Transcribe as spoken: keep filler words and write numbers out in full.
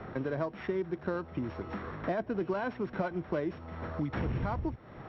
and to help shave the curved pieces. After the glass was cut and placed, we put top of